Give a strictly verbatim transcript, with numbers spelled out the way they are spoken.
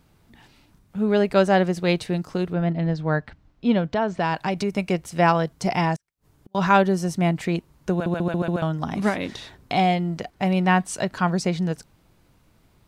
who really goes out of his way to include women in his work, you know, does that, I do think it's valid to ask, well, how does this man treat the women's own life? Right. And I mean, that's a conversation that's